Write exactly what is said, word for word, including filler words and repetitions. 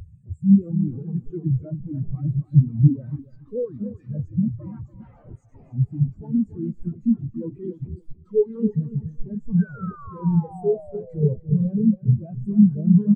The C E O of Registered Investment Advisors in the U S, Corient, has eight offices within twenty-three strategic locations. Corient has extensive knowledge spanning the full spectrum of planning, investing, lending,